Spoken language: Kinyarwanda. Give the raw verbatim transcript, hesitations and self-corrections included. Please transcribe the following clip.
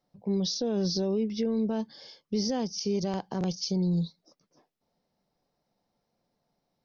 ku musozo w'ibyumba bizakira abakinnyi.